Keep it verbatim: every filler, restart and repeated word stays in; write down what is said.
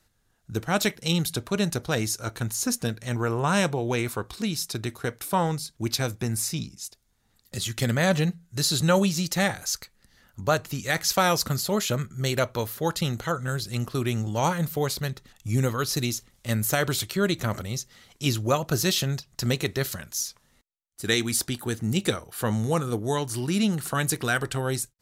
The project aims to put into place a consistent and reliable way for police to decrypt phones which have been seized. As you can imagine, this is no easy task. But the X-Files Consortium, made up of fourteen partners including law enforcement, universities, and cybersecurity companies, is well positioned to make a difference. Today we speak with Nico from one of the world's leading forensic laboratories